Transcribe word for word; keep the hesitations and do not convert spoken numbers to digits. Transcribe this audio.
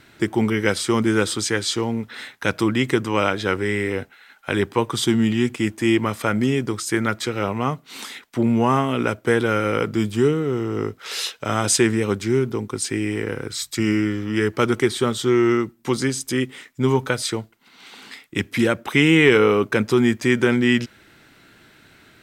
des congrégations, des associations catholiques. Voilà, j'avais à l'époque ce milieu qui était ma famille, donc c'est naturellement pour moi l'appel de Dieu à servir Dieu. Donc c'est, il n'y avait pas de question à se poser, c'était une vocation. Et puis après, quand on était dans les